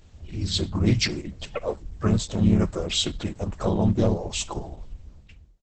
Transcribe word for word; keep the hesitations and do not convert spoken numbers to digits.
He is a graduate of Princeton University and Columbia Law School.